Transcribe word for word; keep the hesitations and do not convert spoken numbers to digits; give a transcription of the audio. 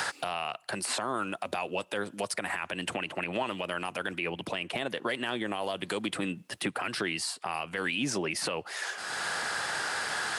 uh, concern about what they're what's going to happen in twenty twenty-one and whether or not they're going to be able to play in Canada. Right now, you're not allowed to go between the two countries uh, very easily. So